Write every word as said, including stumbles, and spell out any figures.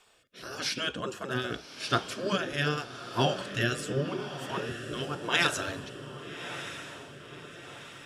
Haarschnitt und von der Statur her auch der Sohn von Norbert Meyer sein.